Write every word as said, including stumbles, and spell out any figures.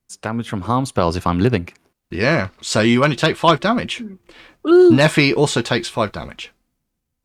damage from harm spells if I'm living. Yeah, so you only take five damage. Ooh. Nephi also takes five damage.